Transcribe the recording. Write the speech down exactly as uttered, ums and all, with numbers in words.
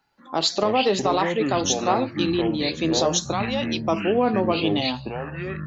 Es troba des de l'Àfrica Austral i l'Índia fins a Austràlia i Papua Nova Guinea.